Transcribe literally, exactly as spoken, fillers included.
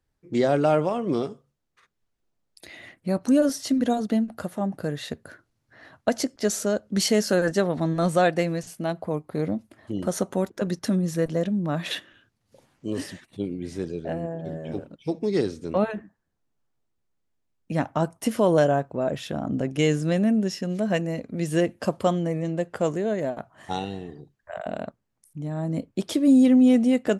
Bir yerler var mı? Ya bu yaz için biraz benim kafam karışık. Açıkçası bir şey söyleyeceğim ama nazar değmesinden korkuyorum. Hı, Pasaportta bütün vizelerim var. nasıl bütün vizelerin? Çok, Ee, çok mu gezdin? o ya aktif olarak var şu anda. Gezmenin dışında hani vize kapanın elinde kalıyor ya. Ha, Yani iki bin yirmi yediye kadar